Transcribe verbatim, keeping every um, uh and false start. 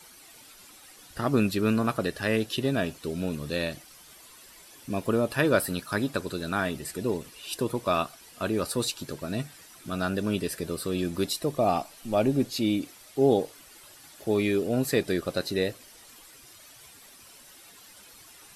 多分自分の中で耐えきれないと思うので、まあこれはタイガースに限ったことじゃないですけど、人とか、あるいは組織とかね、まあ何でもいいですけど、そういう愚痴とか悪口をこういう音声という形で